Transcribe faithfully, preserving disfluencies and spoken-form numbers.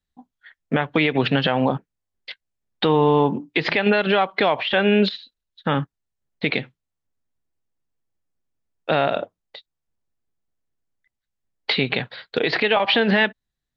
मैं आपको ये पूछना चाहूंगा। तो इसके अंदर जो आपके ऑप्शंस। हाँ, ठीक है। अ, ठीक है। तो इसके जो ऑप्शंस हैं,